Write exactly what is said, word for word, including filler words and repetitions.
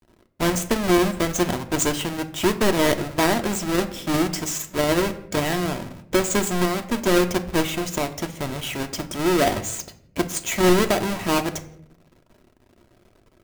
Once the moon forms an opposition with Jupiter, that is your cue to slow down. This is not the day to push yourself to finish your to-do list. It's true that you have a